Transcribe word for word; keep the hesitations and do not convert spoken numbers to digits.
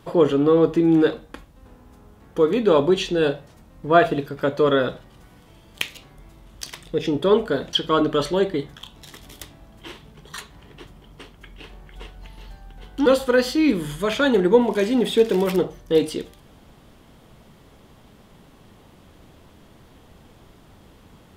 Похоже, но вот именно по виду обычная вафелька, которая очень тонкая, с шоколадной прослойкой. У нас в России, в Ашане, в любом магазине все это можно найти.